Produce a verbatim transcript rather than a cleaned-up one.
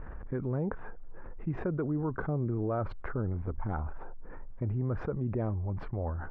At length, he said that we were come to the last turn of the path, and he must set me down once more.